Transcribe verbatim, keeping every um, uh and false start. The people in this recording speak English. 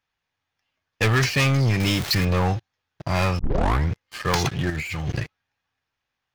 Everything you need to know as born through your journey.